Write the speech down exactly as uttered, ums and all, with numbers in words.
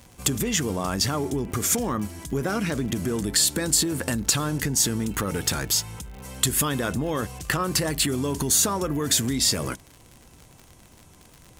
to visualize how it will perform without having to build expensive and time-consuming prototypes. To find out more, contact your local SOLIDWORKS reseller.